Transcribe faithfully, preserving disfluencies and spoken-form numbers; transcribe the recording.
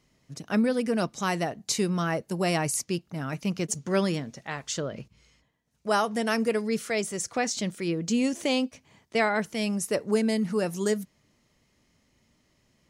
I'm really going to apply that to my the way I speak now. I think it's brilliant, actually. Well, then I'm going to rephrase this question for you. Do you think there are things that women who have lived